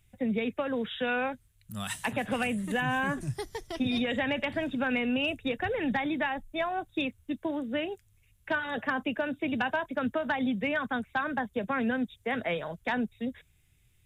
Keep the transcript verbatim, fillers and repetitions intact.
C'est une vieille folle au chat. Ouais. À quatre-vingt-dix ans, puis il n'y a jamais personne qui va m'aimer, puis il y a comme une validation qui est supposée quand, quand t'es comme célibataire, t'es comme pas validé en tant que femme parce qu'il n'y a pas un homme qui t'aime. Hey, on se calme dessus.